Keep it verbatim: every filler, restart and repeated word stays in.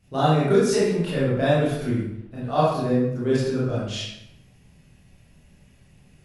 lying a good second care of a band of three, and after them the rest of the bunch.